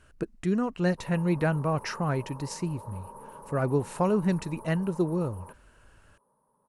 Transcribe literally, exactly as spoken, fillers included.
But do not let Henry Dunbar try to deceive me, for I will follow him to the end of the world.